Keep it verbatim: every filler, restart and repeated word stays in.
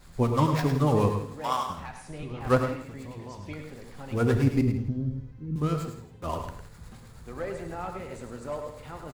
For none shall know of whether he be merciful or not. The Razor Naga is a result of countless